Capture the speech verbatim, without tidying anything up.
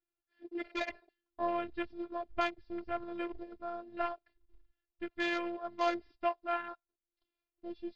On just the banks was a little bit of luck to feel a most stop there. She's